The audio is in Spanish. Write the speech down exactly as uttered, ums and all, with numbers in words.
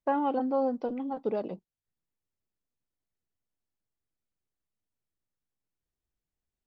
Estamos hablando de entornos naturales.